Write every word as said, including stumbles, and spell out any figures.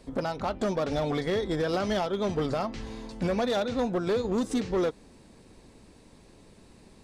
இப்போ நான் காட்டுறேன் பாருங்கள் உங்களுக்கு. இது எல்லாமே அருகம்புல் தான். இந்த மாதிரி அருகம்புல் ஊசி புல்